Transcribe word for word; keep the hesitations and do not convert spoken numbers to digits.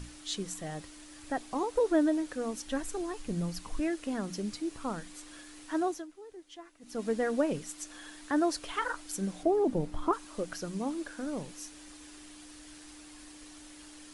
she said, "that all the women and girls dress alike in those queer gowns in two parts, and those embroidered jackets over their waists, and those caps and horrible pot hooks and long curls."